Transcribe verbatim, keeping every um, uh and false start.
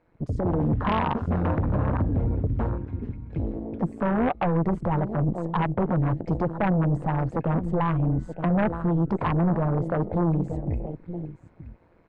Saloon Cars. The four oldest elephants are big enough to defend themselves against lions, and they're free to come and go as they please.